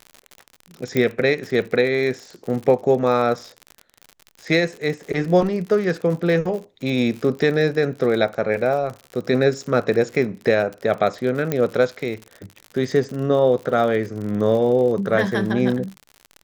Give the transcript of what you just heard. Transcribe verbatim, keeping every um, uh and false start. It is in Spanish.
Siempre, siempre es un poco más, sí es, es, es bonito y es complejo y tú tienes dentro de la carrera, tú tienes materias que te, a- te apasionan y otras que tú dices, no, otra vez, no, otra vez el mismo.